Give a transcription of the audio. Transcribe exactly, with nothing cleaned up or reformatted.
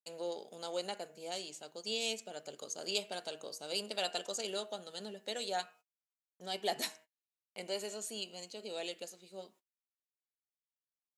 tengo una buena cantidad y saco diez para tal cosa, diez para tal cosa, veinte para tal cosa y luego cuando menos lo espero ya no hay plata. Entonces eso sí, me han dicho que igual el plazo fijo